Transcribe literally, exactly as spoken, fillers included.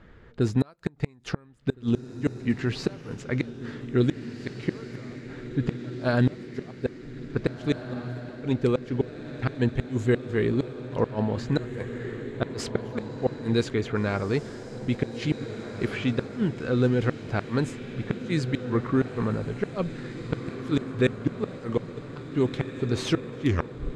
does not contain terms that limit your future severance. Again, you're leaving a secure job to take another job that potentially allows the company to let you go time and pay you very, very little or almost nothing. That's especially important in this case for Natalie, because she, if she doesn't uh, limit her entitlements, because she's being recruited from another job, potentially they do let her go to account for the service she